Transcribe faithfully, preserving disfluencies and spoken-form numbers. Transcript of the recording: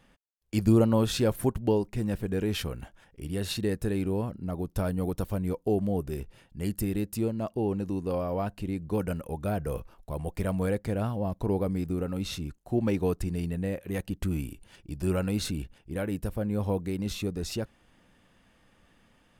Ithurano cia Football Kenya Federation iria ciretereirwo na gũtanywo gũtabanio ũmũthĩ nĩ itĩrĩtio na ũũ nĩ thutha wa wakiri Gordon Ogado kwamũkĩra mwerekera wa kũrũgamia ithurano ici kuma igoti-inĩ inene rĩa Kitui. Ithurano ici irarĩ itabanio honge-inĩ ciothe cia